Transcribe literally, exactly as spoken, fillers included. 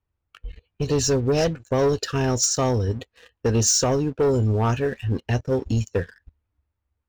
It is a red volatile solid that is soluble in water and ethyl ether.